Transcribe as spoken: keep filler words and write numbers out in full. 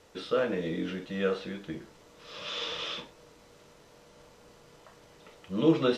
Писания и жития святых. Нужно